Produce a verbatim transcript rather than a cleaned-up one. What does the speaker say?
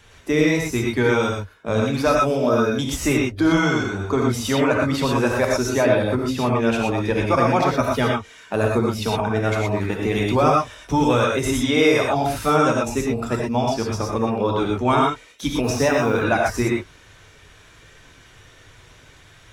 C'est que euh, nous avons euh, mixé deux commissions, la commission des affaires sociales et la commission aménagement du territoire, et moi j'appartiens à la commission aménagement du territoire pour euh, essayer enfin d'avancer concrètement sur un certain nombre de points qui concernent l'accès